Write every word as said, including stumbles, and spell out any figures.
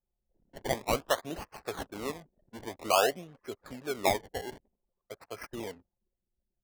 Ich kann einfach nicht verstehen, wieso Glauben für viele leichter ist als Verstehen.